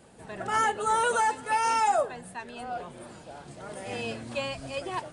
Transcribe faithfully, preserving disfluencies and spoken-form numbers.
Come on, Blue, let's go. Pensamientos. Eh, que ella